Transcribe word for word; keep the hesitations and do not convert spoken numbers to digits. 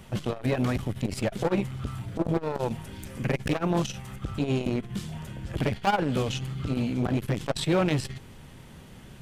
pues todavía no hay justicia. Hoy hubo reclamos y respaldos y manifestaciones